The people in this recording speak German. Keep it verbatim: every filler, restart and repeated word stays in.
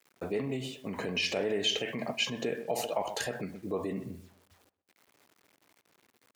wendig und können steile Streckenabschnitte, oft auch Treppen, überwinden.